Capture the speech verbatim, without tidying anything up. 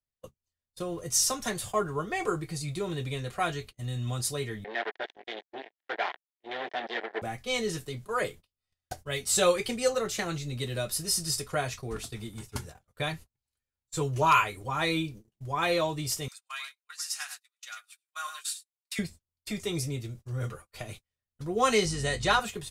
So it's sometimes hard to remember because you do them in the beginning of the project, and then months later you never touch them again. You forgot. And the only time you ever go back in is if they break, right? So it can be a little challenging to get it up. So this is just a crash course to get you through that, okay? So why? Why Why all these things? Why? What does this have to do with JavaScript? Well, there's two two things you need to remember, okay? Number one is, is that JavaScript's